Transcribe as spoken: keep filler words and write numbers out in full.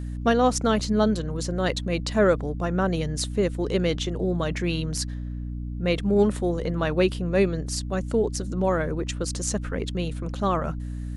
My last night in London was a night made terrible by Mannion's fearful image in all my dreams, made mournful in my waking moments by thoughts of the morrow which was to separate me from Clara.